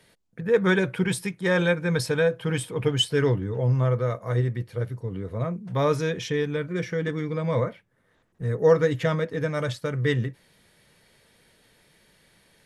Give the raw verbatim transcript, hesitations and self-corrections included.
Bir de böyle turistik yerlerde mesela turist otobüsleri oluyor. Onlarda ayrı bir trafik oluyor falan. Bazı şehirlerde de şöyle bir uygulama var. E, orada ikamet eden araçlar belli.